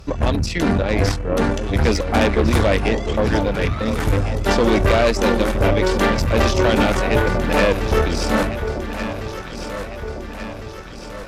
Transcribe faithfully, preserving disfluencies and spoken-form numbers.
I'm too nice, bro, because I believe I hit harder than I think. So with guys that don't have experience, I just try not to hit them in the head because